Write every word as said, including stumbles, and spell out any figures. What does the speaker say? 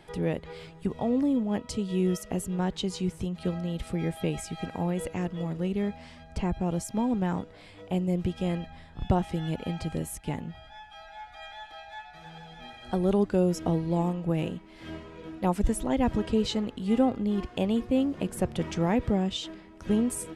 through it. You only want to use as much as you think you'll need for your face. You can always add more later, tap out a small amount, and then begin buffing it into the skin. A little goes a long way. Now for this light application, you don't need anything except a dry brush, clean